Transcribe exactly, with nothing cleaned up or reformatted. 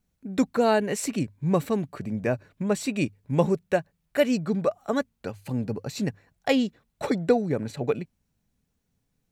ꯗꯨꯀꯥꯟ ꯑꯁꯤꯒꯤ ꯃꯐꯝ ꯈꯨꯗꯤꯡꯗ ꯃꯁꯤꯒꯤ ꯃꯍꯨꯠꯇ ꯀꯔꯤꯒꯨꯝꯕ ꯑꯃꯠꯇ ꯐꯪꯗꯕ ꯑꯁꯤꯅ ꯑꯩ ꯈꯣꯏꯗꯧ ꯌꯥꯝꯅ ꯁꯥꯎꯒꯠꯂꯤ꯫